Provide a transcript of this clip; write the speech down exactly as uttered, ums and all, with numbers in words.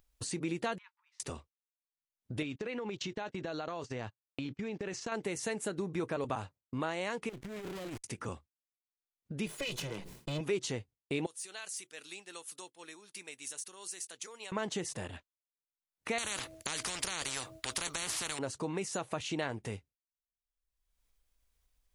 Possibilità di acquisto. Dei tre nomi citati dalla rosea, il più interessante è senza dubbio Kalobà, ma è anche il più irrealistico. Difficile, invece, emozionarsi per Lindelof dopo le ultime disastrose stagioni a Manchester. Kehrer, al contrario, potrebbe essere una scommessa affascinante.